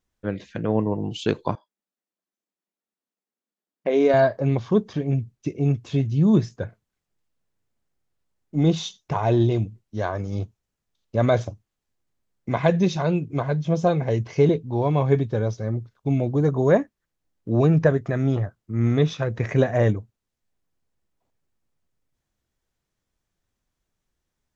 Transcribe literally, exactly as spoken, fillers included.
من الفنون والموسيقى. هي المفروض انتروديوس ده، مش تعلمه يعني. يعني مثلا ما حدش عند ما حدش مثلا هيتخلق جواه موهبة الرسم، يعني ممكن تكون موجودة جواه وانت بتنميها، مش هتخلقها له.